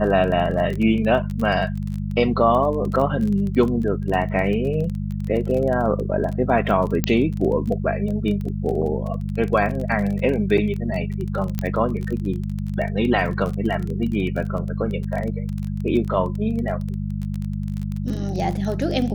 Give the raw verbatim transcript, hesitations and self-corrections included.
là là là duyên đó, mà em có có hình dung được là cái cái cái uh, gọi là cái vai trò vị trí của một bạn nhân viên phục vụ cái quán ăn ép and bê như thế này thì cần phải có những cái gì, bạn ấy làm cần phải làm những cái gì và cần phải có những cái cái, cái yêu cầu như thế nào? Ừ, dạ thì hồi trước em cũng